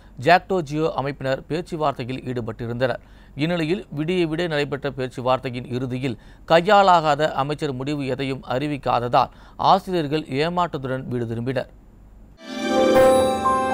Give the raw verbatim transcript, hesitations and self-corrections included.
ஜாக்டோ ஜியோ அமைப்பினர் பேச்சுவார்த்தையில் ஈடுபட்டிருந்தனர். இந்நிலையில் விடிய விட நடைபெற்ற பேச்சுவார்த்தையின் இறுதியில் கையாளாகாத அமைச்சர் முடிவு எதையும் அறிவிக்காததால் ஆசிரியர்கள் ஏமாற்றத்துடன் வீடு திரும்பினர்.